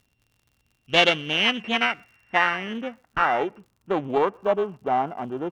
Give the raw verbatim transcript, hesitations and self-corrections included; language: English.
that a man cannot find out the work that is done under the